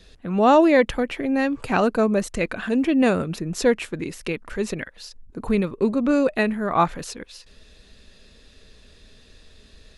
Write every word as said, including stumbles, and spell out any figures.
And while we are torturing them, Calico must take a hundred gnomes and search for the escaped prisoners, the Queen of Oogaboo and her officers.